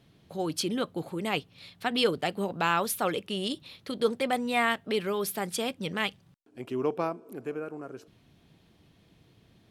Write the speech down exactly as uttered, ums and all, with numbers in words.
hồi chiến lược của khối này. Phát biểu tại cuộc họp báo sau lễ ký, Thủ tướng Tây Ban Nha Pedro Sánchez nhấn mạnh.